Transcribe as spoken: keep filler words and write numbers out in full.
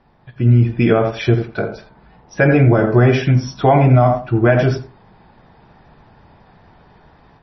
beneath the earth shifted, sending vibrations strong enough to register